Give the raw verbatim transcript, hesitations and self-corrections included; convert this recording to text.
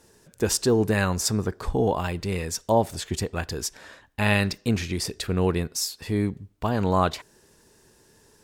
distill down some of the core ideas of the Screwtape Letters and introduce it to an audience who, by and large,